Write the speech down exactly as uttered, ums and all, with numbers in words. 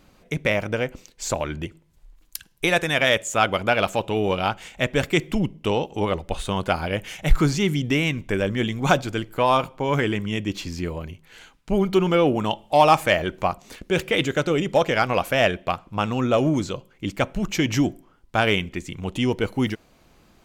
e perdere soldi. E la tenerezza a guardare la foto ora è perché tutto, ora lo posso notare, è così evidente dal mio linguaggio del corpo e le mie decisioni. Punto numero uno, ho la felpa, perché i giocatori di poker hanno la felpa, ma non la uso. Il cappuccio è giù, parentesi, motivo per cui